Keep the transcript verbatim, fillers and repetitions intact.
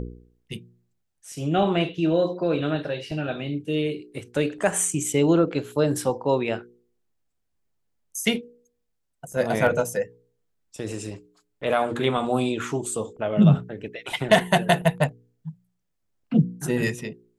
Sí. Si no me equivoco y no me traiciona la mente, estoy casi seguro que fue en Socovia. Sí, ace- Eh, acertaste. sí, sí, sí. Era un clima muy ruso, la verdad, el que tenía. Sí, sí, sí.